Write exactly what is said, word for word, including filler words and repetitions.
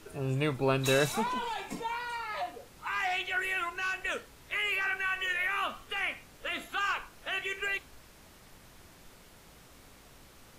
And his new blender. Oh my god! I hate your real Mountain Dew! Any kind of Mountain Dew, they all stink! They suck! And if you drink...